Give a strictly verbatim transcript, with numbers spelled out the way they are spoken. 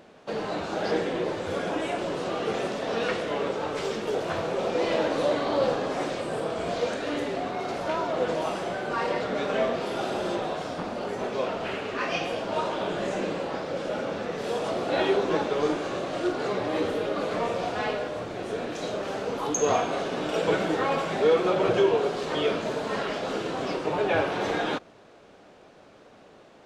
Наверное, бродил нет.